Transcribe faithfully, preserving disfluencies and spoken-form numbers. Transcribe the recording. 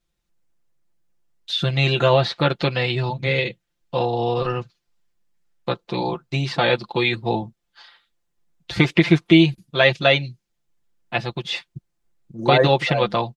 सुनील गावस्कर तो नहीं होंगे। और पतोड़ी शायद कोई हो। Fifty fifty. Life line. ऐसा कुछ। कोई दो लाइफ ऑप्शन लाइन। बताओ।